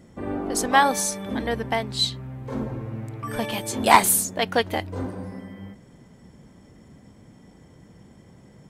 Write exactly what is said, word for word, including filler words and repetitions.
There's a mouse under the bench. Click it. Yes! I clicked it.